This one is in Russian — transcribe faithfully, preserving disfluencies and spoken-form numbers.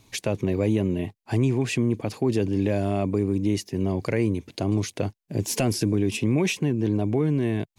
штатные военные, они, в общем, не подходят для боевых действий на Украине, потому что станции были очень мощные, дальнобойные,